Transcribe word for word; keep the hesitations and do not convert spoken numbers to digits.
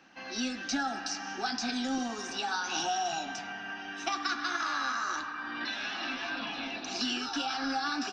You don't want to lose your head. You can run.